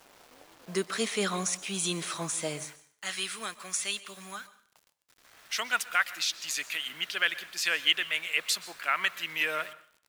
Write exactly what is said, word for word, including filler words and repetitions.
De préférence cuisine française. Avez-vous un conseil pour moi? Schon ganz praktisch, diese K I. Mittlerweile gibt es ja jede Menge Apps und Programme, die mir